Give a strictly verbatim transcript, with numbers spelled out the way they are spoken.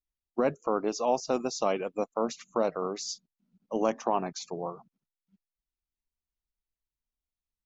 Redford is also the site of the first Fretter's electronics store.